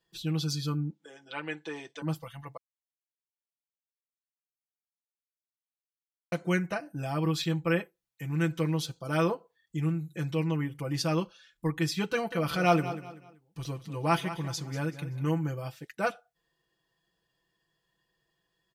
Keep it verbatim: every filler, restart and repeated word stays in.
Yo no sé si son eh, realmente temas, por ejemplo, para la cuenta la abro siempre en un entorno separado y en un entorno virtualizado, porque si yo tengo que bajar algo, pues lo, lo baje con la seguridad de que no me va a afectar.